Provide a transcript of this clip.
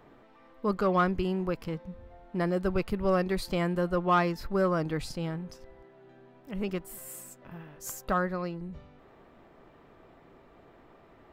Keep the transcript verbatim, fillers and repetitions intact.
will go on being wicked. None of the wicked will understand, though the wise will understand. I think it's uh, startling